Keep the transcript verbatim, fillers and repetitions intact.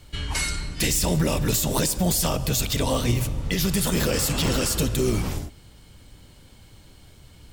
Tes semblables sont responsables de ce qui leur arrive, et je détruirai ce qui reste d'eux.